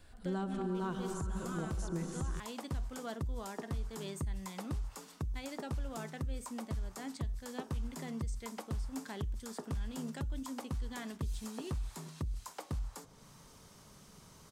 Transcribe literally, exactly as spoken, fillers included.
ఐదు కప్పుల వరకు వాటర్ అయితే వేసాను నేను. ఐదు కప్పులు వాటర్ వేసిన తర్వాత చక్కగా పిండి కన్సిస్టెంట్ కోసం కలిపి చూసుకున్నాను. ఇంకా కొంచెం థిక్గా అనిపించింది.